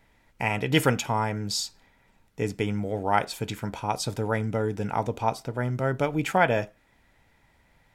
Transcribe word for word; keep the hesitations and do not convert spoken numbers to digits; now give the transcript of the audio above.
And at different times, there's been more rights for different parts of the rainbow than other parts of the rainbow. But we try to